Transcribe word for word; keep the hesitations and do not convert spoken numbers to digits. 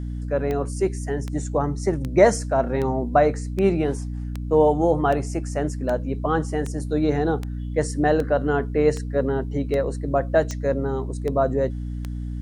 करें, और six sense जिसको हम सिर्फ गेस कर रहे हो बाय एक्सपीरियंस, तो वो हमारी सिक्स सेंस कहलाती है। पांच सेंसेस तो ये है ना कि स्मेल करना, टेस्ट करना, ठीक है, उसके बाद टच करना, उसके बाद जो है